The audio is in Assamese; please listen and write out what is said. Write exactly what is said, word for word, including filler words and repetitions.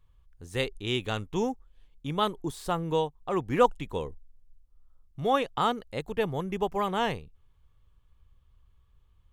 যে এই গানটো ইমান উচ্চাংগ আৰু বিৰক্তিকৰ। মই আন একোতে মন দিব পৰা নাই।